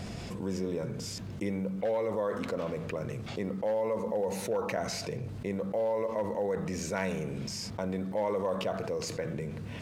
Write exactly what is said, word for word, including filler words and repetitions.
resilience in all of our economic planning, in all of our forecasting, in all of our designs, and in all of our capital spending.